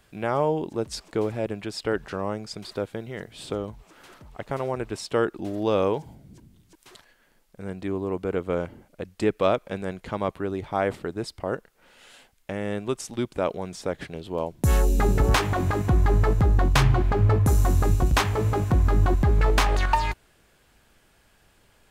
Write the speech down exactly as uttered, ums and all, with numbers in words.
Now let's go ahead and just start drawing some stuff in here. So I kind of wanted to start low and then do a little bit of a, a dip up and then come up really high for this part. And let's loop that one section as well.